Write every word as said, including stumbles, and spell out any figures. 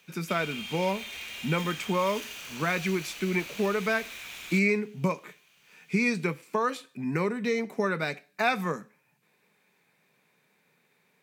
Side of the ball, number twelve, graduate student quarterback, Ian Book. He is the first Notre Dame quarterback ever